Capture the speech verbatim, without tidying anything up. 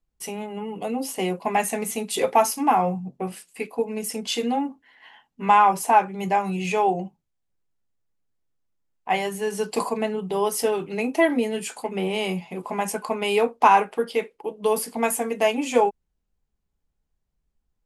Assim, não eu não sei, eu começo a me sentir eu passo mal, eu fico me sentindo mal, sabe, me dá um enjoo. Aí, às vezes, eu tô comendo doce, eu nem termino de comer, eu começo a comer e eu paro, porque o doce começa a me dar enjoo.